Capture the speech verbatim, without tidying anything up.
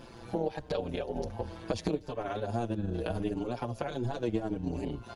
هم وحتى اولياء امورهم. اشكرك طبعا على هذا هذه الملاحظه، فعلا هذا جانب مهم.